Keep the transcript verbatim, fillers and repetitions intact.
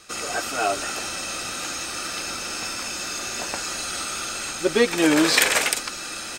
I found the big news